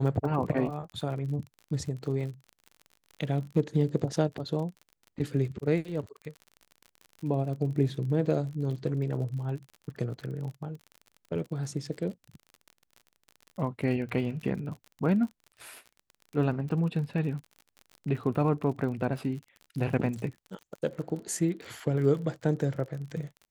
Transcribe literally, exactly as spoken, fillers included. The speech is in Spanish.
No me Ah, ok. preocupaba, o sea, ahora mismo me siento bien. Era algo que tenía que pasar, pasó. Estoy feliz por ella porque va ahora a cumplir sus metas. No terminamos mal, porque no terminamos mal. Pero pues así se quedó. Ok, ok, entiendo. Bueno, lo lamento mucho, en serio. Disculpa por, por preguntar así de repente. No, no te preocupes, sí, fue algo bastante de repente.